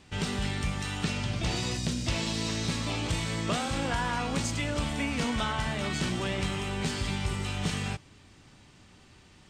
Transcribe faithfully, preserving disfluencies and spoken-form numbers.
But I would still feel miles away.